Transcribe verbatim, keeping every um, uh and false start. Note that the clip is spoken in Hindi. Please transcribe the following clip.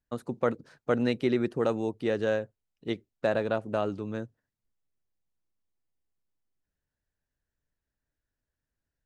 उसको पढ़ पढ़ने के लिए भी थोड़ा वो किया जाए, एक पैराग्राफ डाल दूं मैं।